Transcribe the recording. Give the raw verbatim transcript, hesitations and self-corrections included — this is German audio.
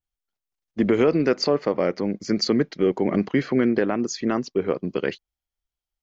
Die Behörden der Zollverwaltung sind zur Mitwirkung an Prüfungen der Landesfinanzbehörden berechtigt.